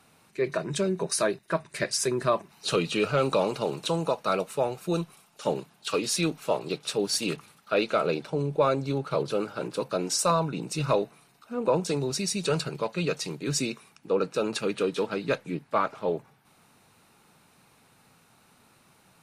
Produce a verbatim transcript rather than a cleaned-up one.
嘅緊張局勢急劇升級。隨住香港同中國大陸放寬同取消防疫措施，喺隔離通關要求進行咗近三年之後，香港政務司司長陳國基日前表示，努力爭取最早喺一月八號